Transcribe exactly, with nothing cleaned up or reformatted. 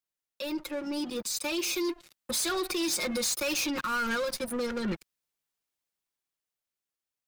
intermediate station, facilities at the station are relatively limited.